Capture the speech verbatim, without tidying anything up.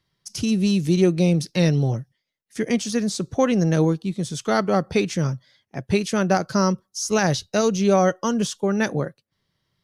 T V, video games, and more. If you're interested in supporting the network, you can subscribe to our Patreon at patreon dot com slash LGR underscore network.